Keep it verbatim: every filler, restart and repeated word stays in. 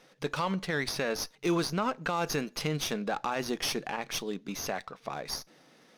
The commentary says, "It was not God's intention that Isaac should actually be sacrificed.